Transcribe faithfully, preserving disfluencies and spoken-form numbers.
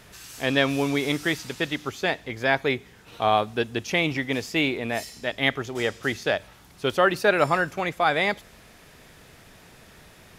And then when we increase it to fifty percent, exactly uh, the, the change you're going to see in that, that amperes that we have preset. So it's already set at one hundred twenty-five amps.